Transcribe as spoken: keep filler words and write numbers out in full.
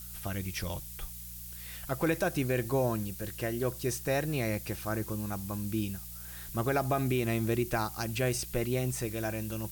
fare diciotto. A quell'età ti vergogni perché agli occhi esterni hai a che fare con una bambina, ma quella bambina in verità ha già esperienze che la rendono